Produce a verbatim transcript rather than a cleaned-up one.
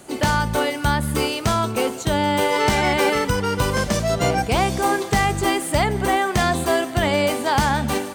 dato il massimo che c'è, perché con te c'è sempre una sorpresa.